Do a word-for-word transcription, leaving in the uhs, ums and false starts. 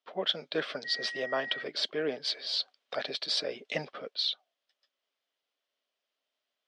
important difference is the amount of experiences, that is to say, inputs.